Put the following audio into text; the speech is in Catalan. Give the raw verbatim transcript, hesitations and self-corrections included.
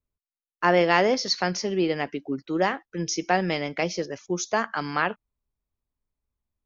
A vegades es fan servir en apicultura, principalment en caixes de fusta amb marc.